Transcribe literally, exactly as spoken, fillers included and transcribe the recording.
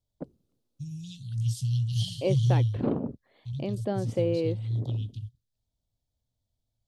Exacto. Entonces,